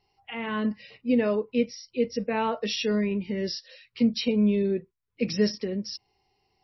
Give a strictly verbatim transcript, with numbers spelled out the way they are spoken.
And, you know, it's, it's about assuring his continued existence